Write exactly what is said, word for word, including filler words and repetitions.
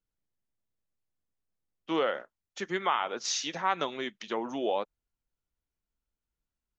对，这匹马的其他能力比较弱，